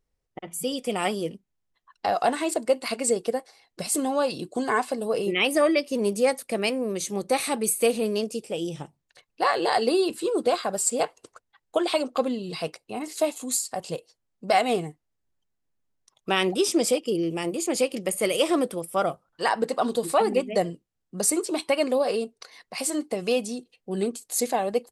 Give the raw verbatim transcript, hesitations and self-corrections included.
نفسية العيل. آه، انا عايزه بجد حاجه زي كده، بحيث ان هو يكون عارفه اللي هو انا ايه. عايزة اقول لك ان ديت كمان مش متاحة بالسهل ان انت تلاقيها. لا لا، ليه؟ في متاحه، بس هي كل حاجه مقابل حاجه، يعني تدفعي فلوس هتلاقي، بامانه. ما عنديش مشاكل، ما عنديش مشاكل، بس الاقيها متوفرة. لا، بتبقى متوفره فاهمة ازاي؟ جدا. بس انت محتاجه اللي هو ايه، بحيث ان التربيه دي وان انت تصرفي على ولادك